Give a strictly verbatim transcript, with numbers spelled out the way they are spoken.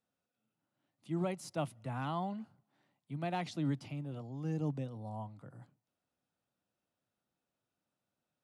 If you write stuff down, you might actually retain it a little bit longer.